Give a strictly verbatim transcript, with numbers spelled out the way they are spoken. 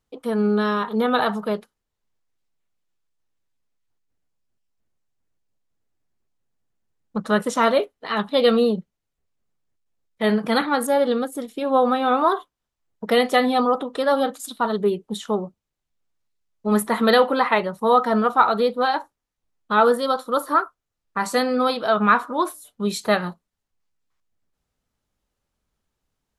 كان آه، نعمل افوكادو. ما اتفرجتش عليه؟ على فكره جميل. كان كان احمد زاهر اللي مثل فيه، هو ومي عمر. وكانت يعني هي مراته كده، وهي اللي بتصرف على البيت مش هو. ومستحملاه وكل حاجه، فهو كان رفع قضيه وقف، وعاوز يقبض فلوسها عشان هو يبقى معاه فلوس ويشتغل.